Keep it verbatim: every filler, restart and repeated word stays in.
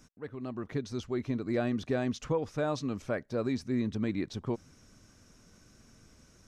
Record number of kids this weekend at the Ames Games, twelve thousand in fact. Uh, these are the intermediates, of course.